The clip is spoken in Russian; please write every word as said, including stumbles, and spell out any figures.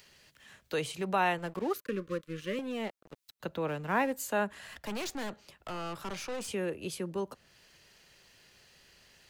То есть любая нагрузка, любое движение, которое нравится. Конечно, хорошо, если, если был